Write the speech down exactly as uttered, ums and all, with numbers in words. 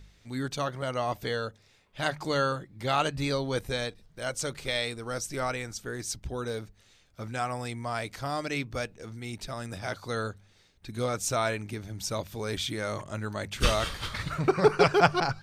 We were talking about it off air. Heckler, got to deal with it. That's okay. The rest of the audience very supportive of not only my comedy, but of me telling the heckler to go outside and give himself fellatio under my truck.